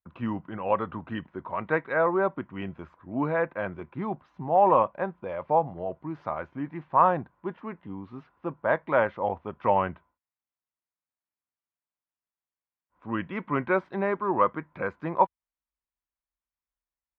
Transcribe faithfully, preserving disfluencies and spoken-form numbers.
cube in order to keep the contact area between the screw head and the cube smaller and therefore more precisely defined, which reduces the backlash of the joint. three D printers enable rapid testing of